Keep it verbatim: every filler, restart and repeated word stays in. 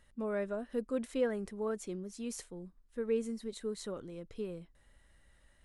Moreover, her good feeling towards him was useful, for reasons which will shortly appear.